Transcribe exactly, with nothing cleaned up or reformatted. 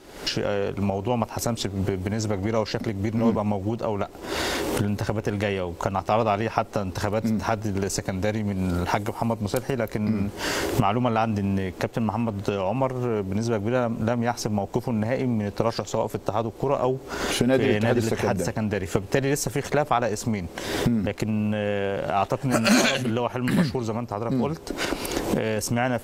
الموضوع ما اتحسمش بنسبه كبيره او شكل كبير ان هو يبقى موجود او لا في الانتخابات الجايه، وكان اعترض عليه حتى انتخابات الاتحاد السكندري من الحاج محمد مصلحي. لكن المعلومه اللي عندي ان الكابتن محمد عمر بنسبه كبيره لم يحسب موقفه النهائي من الترشح سواء في اتحاد الكره او في نادي, في نادي الاتحاد السكندري، فبالتالي لسه في خلاف على اسمين. لكن اعتقد ان اللي هو حلم مشهور زي ما انت حضرتك قلت، سمعنا